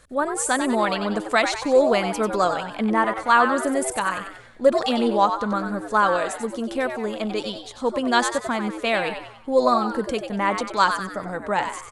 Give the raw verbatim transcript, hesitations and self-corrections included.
One sunny morning when the fresh, cool winds were blowing and not a cloud was in the sky, little Annie walked among her flowers, looking carefully into each, hoping thus to find the fairy, who alone could take the magic blossom from her breast.